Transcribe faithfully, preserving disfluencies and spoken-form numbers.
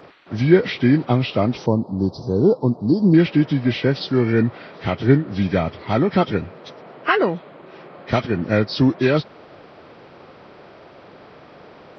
Wir stehen am Stand von Letrell und neben mir steht die Geschäftsführerin Katrin Wiegert. Hallo Katrin. Hallo. Katrin, äh, zuerst